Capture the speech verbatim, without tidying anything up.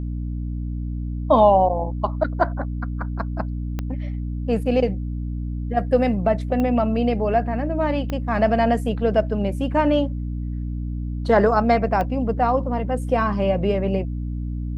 ओह! इसीलिए जब तुम्हें बचपन में मम्मी ने बोला था ना तुम्हारी कि खाना बनाना सीख लो, तब तुमने सीखा नहीं। चलो अब मैं बताती हूँ, बताओ तुम्हारे पास क्या है अभी अवेलेबल।